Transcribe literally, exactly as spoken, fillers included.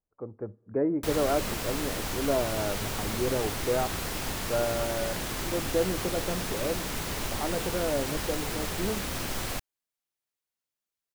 كنت جاي كده وقاعد تسألني أسئلة محيرة وبتاع، ففي قدامي كده كام سؤال، تعالَ كده نبدأ نتناقش فيهم.